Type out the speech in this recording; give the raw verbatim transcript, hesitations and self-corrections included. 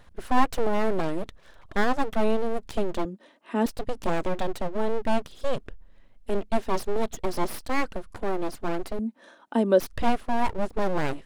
Before tomorrow night, all the grain in the kingdom has to be gathered into one big heap, and if as much as a stalk of corn is wanting, I must pay for it with my life.